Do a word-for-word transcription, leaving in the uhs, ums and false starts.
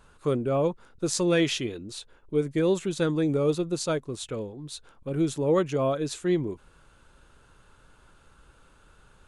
Fundo, the Selacians, with gills resembling those of the cyclostomes, but whose lower jaw is free-moving.